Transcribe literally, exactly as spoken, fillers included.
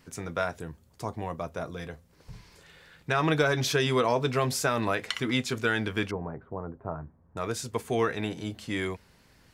It's in the bathroom. I'll talk more about that later. Now I'm gonna go ahead and show you what all the drums sound like through each of their individual mics, one at a time. Now this is before any E Q